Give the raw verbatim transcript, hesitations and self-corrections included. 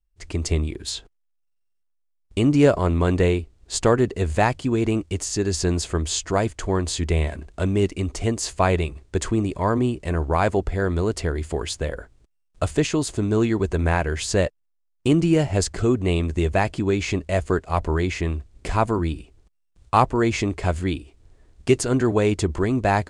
continues. India on Monday started evacuating its citizens from strife-torn Sudan amid intense fighting between the army and a rival paramilitary force there. Officials familiar with the matter said India has codenamed the evacuation effort Operation Kaveri. Operation Kaveri gets underway to bring back